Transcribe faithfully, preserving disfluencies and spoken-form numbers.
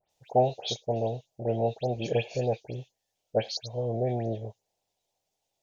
Sous compte, cependant, le montant du F N A P restera au même niveau.